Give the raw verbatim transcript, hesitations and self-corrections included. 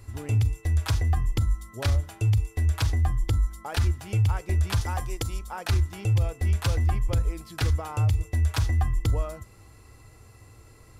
Breathe. One. I get deep, I get deep, I get deep, I get deeper, deeper, deeper into the vibe. What?